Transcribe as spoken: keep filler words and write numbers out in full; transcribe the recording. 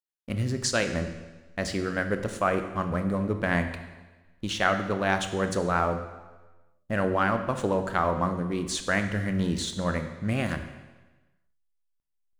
In his excitement, as he remembered the fight on Waingunga Bank, he shouted the last words aloud, and a wild buffalo cow among the reeds sprang to her knees, snorting, "Man!"